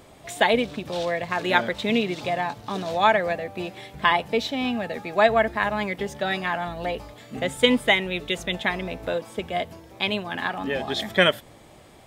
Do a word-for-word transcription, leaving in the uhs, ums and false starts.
excited people were to have the yeah. opportunity to get out on the water, whether it be kayak fishing, whether it be whitewater paddling, or just going out on a lake. Because mm-hmm. since then, we've just been trying to make boats to get anyone out on yeah, the water. Yeah, just kind of